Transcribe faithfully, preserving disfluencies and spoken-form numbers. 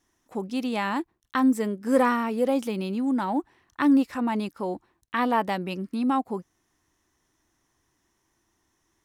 मावख'गिरिआ आंजों गोरायै रायज्लायनायनि उनाव आंनि खामानिखौ आलादा बेंकनि मावख'